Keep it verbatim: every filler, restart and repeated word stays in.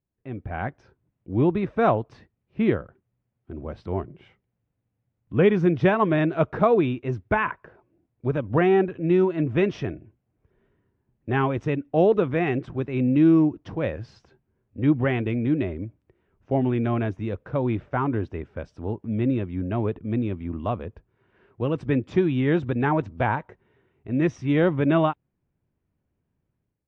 impact will be felt here in West Orange. Ladies and gentlemen, ACOE is back with a brand new invention. Now, it's an old event with a new twist, new branding, new name, formerly known as the ACOE Founders Day Festival. Many of you know it. Many of you love it. Well, it's been two years, but now it's back. And this year, Vanilla